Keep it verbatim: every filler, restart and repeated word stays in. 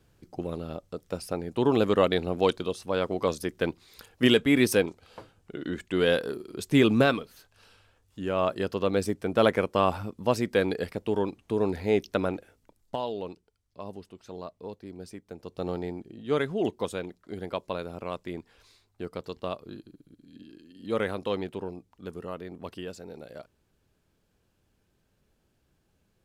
Kuvana tässä niin Turun Levyradionhan voitti tuossa vajaa kuukausi sitten Ville Pirisen yhtye Steel Mammoth. Ja, ja tota me sitten tällä kertaa vasiten ehkä Turun, Turun heittämän pallon avustuksella otimme sitten tota noin, niin Jori Hulkkosen yhden kappaleen tähän raatiin, joka tota, Jorihan toimii Turun Levyradion vakijäsenenä ja